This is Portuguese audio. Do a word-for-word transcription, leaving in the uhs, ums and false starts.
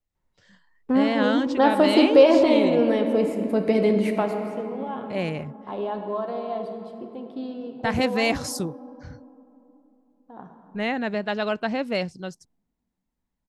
É, Uhum. Mas foi se perdendo, antigamente, né? Foi, se- foi perdendo espaço pro celular. é, Aí agora é a gente que tem que tá reverso, controlar. Tá. né? Na verdade, agora tá reverso. Nós